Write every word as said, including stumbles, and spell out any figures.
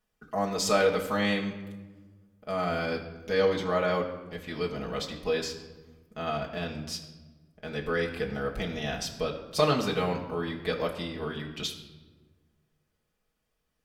on the side of the frame. Uh, they always rot out if you live in a rusty place, uh, and and they break and they're a pain in the ass. But sometimes they don't, or you get lucky, or you just